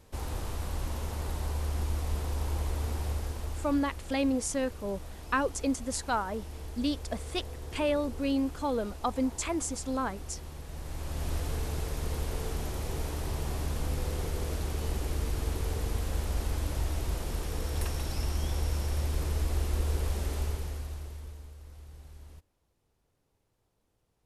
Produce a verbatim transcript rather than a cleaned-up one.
From that flaming circle, out into the sky, leaped a thick, pale green column of intensest light.